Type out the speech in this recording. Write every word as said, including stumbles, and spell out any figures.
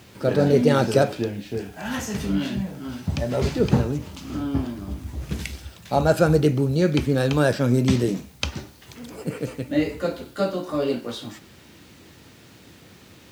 Quand on était en Cap. Ah, ça fait Michel. Eh bien, oui, tout ça, oui. Alors, ma femme était bougnière, puis finalement, elle a changé d'idée. Mais quand, quand on travaillait le poisson chaud,